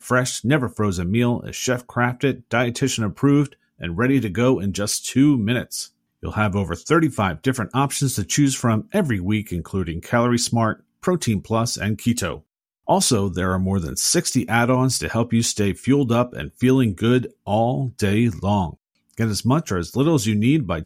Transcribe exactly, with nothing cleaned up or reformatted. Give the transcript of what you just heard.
Fresh, never frozen meal is chef crafted, dietitian approved, and ready to go in just two minutes. You'll have over thirty-five different options to choose from every week, including Calorie Smart, Protein Plus, and Keto. Also, there are more than sixty add-ons to help you stay fueled up and feeling good all day long. Get as much or as little as you need by